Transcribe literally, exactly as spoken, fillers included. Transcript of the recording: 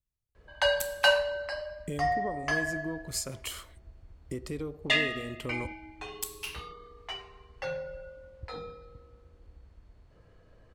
Enkuba mu mwezi gw'okusatu etera okubeera entono.